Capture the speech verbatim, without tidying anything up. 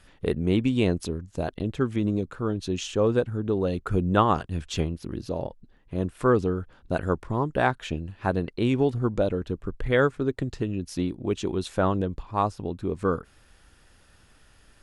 it may be answered that intervening occurrences show that her delay could not have changed the result, and further, that her prompt action had enabled her better to prepare for the contingency which it was found impossible to avert.